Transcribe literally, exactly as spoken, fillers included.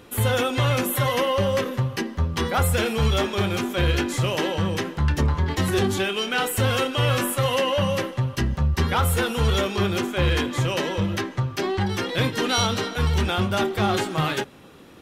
Să mă însor, ca să nu rămân în fecior. Zice lumea să mă însor, ca să nu rămân în fecior. Încă un an, încă un an, dacă aș mai